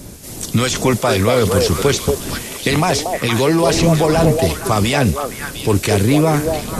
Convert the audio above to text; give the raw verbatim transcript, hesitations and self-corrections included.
No es culpa del nueve, por supuesto. Es más, el gol lo hace un volante, Fabián, porque arriba